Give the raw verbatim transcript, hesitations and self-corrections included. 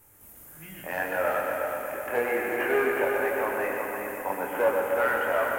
And uh, to tell you the truth, I think on the on the seventh Turner's house,